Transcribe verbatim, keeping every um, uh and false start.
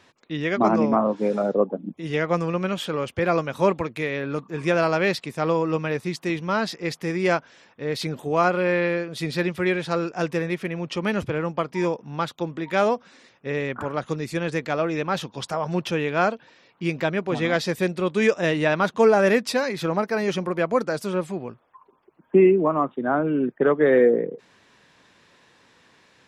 Y llega más cuando, animado que la derrota. Y llega cuando uno menos se lo espera, a lo mejor, porque el, el día del Alavés quizá lo, lo merecisteis más. Este día, eh, sin jugar, eh, sin ser inferiores al, al Tenerife ni mucho menos, pero era un partido más complicado eh, por las condiciones de calor y demás, os costaba mucho llegar. Y en cambio, pues Ajá. llega ese centro tuyo, eh, y además con la derecha, y se lo marcan ellos en propia puerta. Esto es el fútbol. Sí, bueno, al final creo que